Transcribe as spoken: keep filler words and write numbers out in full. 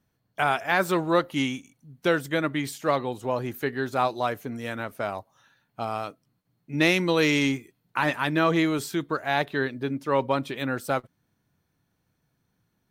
uh, as a rookie, there's going to be struggles while he figures out life in the N F L. Uh, namely, I, I know he was super accurate and didn't throw a bunch of interceptions.